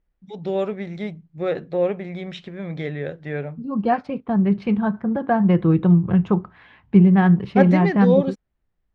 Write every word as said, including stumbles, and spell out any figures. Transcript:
Bu doğru bilgi, bu doğru bilgiymiş gibi mi geliyor diyorum. Yok, gerçekten de Çin hakkında ben de duydum. Çok bilinen Ha değil mi? şeylerden Doğru. biri.